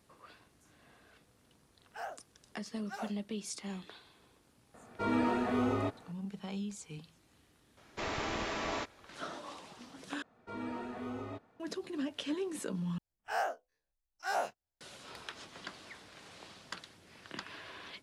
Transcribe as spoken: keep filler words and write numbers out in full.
As they were putting a beast down. It won't be that easy. We're talking about killing someone.